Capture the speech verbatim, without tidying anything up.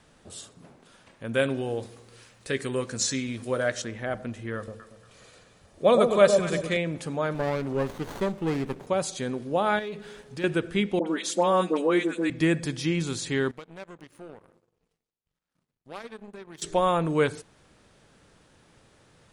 And then we'll take a look and see what actually happened here. One of the questions that came to my mind was just simply the question, why did the people respond the way that they did to Jesus here, but never before? Why didn't they respond with